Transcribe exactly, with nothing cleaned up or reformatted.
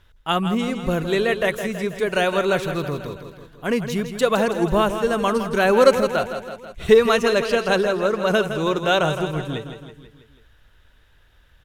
आम्ही भरलेल्या टॅक्सी जीपच्या ड्रायव्हरला शोधत होतो आणि जीपच्या बाहेर उभा असलेला माणूस ड्रायव्हरच होता हे माझ्या लक्षात आल्यावर मला जोरदार हसू फुटले.